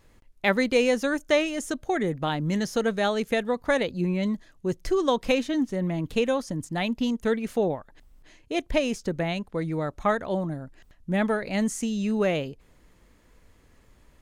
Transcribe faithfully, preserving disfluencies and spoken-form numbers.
Every Day is Earth Day is supported by Minnesota Valley Federal Credit Union with two locations in Mankato since nineteen thirty-four. It pays to bank where you are part owner. Member N C U A.